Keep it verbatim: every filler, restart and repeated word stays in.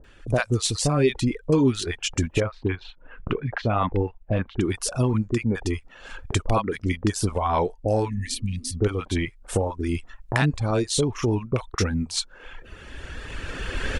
that the society owes it to justice, to example, and to its own dignity to publicly disavow all responsibility for the anti-social doctrines